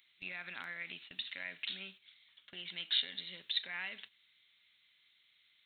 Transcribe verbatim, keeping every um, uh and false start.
If you haven't already subscribed to me, please make sure to subscribe.